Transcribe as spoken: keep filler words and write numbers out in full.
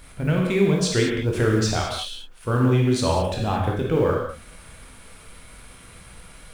Pinocchio went straight to the fairy's house, firmly resolved to knock at the door.